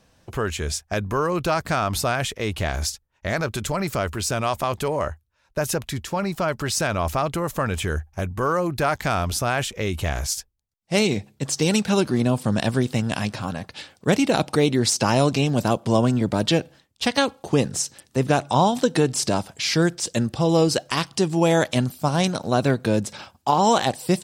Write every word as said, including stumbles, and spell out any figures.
Purchase at burrow.com slash ACAST and up to twenty-five percent off outdoor. That's up to twenty-five percent off outdoor furniture at burrow.com slash ACAST. Hey, it's Danny Pellegrino from Everything Iconic. Ready to upgrade your style game without blowing your budget? Check out Quince. They've got all the good stuff, shirts and polos, activewear, and fine leather goods, all at fifty